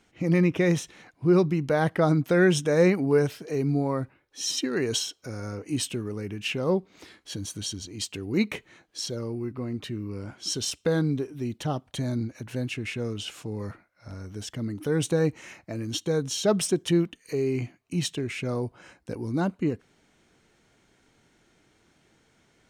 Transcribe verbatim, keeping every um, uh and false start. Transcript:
In any case, we'll be back on Thursday with a more serious uh, Easter-related show, since this is Easter week. So we're going to uh, suspend the top ten adventure shows for uh, this coming Thursday, and instead substitute a Easter show that will not be a